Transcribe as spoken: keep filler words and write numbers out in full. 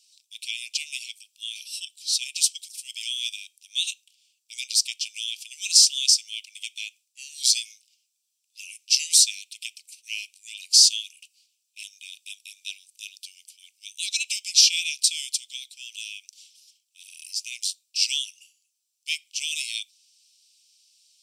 Okay, you generally have the wire hook, so you just hook it through the eye, the, the mullet, and then just get your knife, and you want to slice him open to get that oozing, you know, juice out, to get the crab really excited, and uh, and, and that'll that'll do it quite well. I've got to do a big shout out too to a guy called um, uh, his name's John, Big Johnny. Uh,